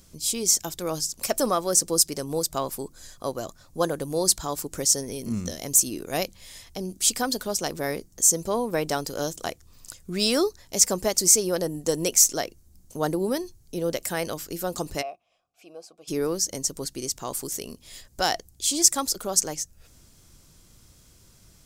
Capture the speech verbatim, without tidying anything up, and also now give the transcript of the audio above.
She's, after all, Captain Marvel is supposed to be the most powerful, or well, one of the most powerful person in mm. the M C U, right? And she comes across like very simple, very down to earth, like real, as compared to, say, you want the, the next like Wonder Woman, you know, that kind of, if you want to compare female superheroes and supposed to be this powerful thing. But she just comes across like